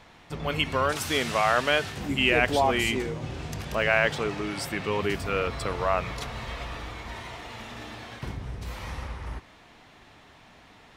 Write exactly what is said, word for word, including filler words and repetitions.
When he burns the environment, you, he actually, like, I actually lose the ability to, to run.